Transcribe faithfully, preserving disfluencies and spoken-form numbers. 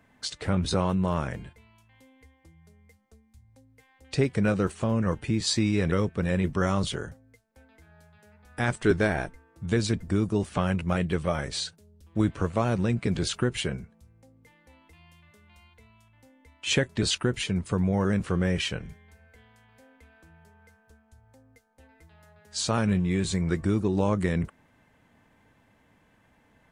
Next comes online. Take another phone or P C and open any browser. After that, visit Google Find My Device. We provide link in description. Check description for more information. Sign in using the Google login.